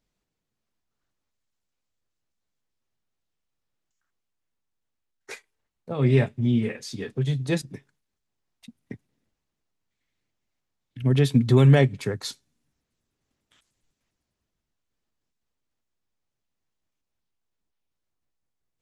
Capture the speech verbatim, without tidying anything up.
Oh yeah, yes, yes. Which is just we're just doing magic tricks.